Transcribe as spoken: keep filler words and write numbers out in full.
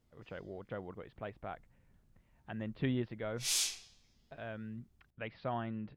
Joe, Joe Ward got his place back. And then two years ago, um, they signed